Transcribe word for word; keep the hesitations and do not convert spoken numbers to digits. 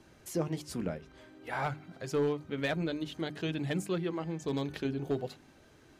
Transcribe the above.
Das ist auch nicht zu leicht. Ja, also wir werden dann nicht mehr Grill den Hensler hier machen, sondern Grill den Robert.